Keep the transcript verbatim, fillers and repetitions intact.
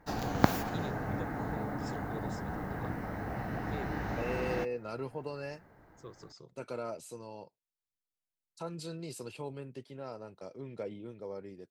えー、なるほどね。そうそうそう。だから、その、単純にその表面的な、なんか運がいい、運が悪いで